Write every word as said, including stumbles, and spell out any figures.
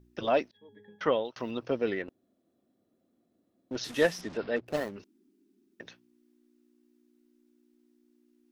The lights will be controlled from the pavilion. It was suggested that they came.